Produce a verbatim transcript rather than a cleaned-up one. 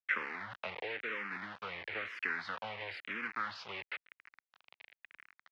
and orbital maneuvering thrusters are almost universally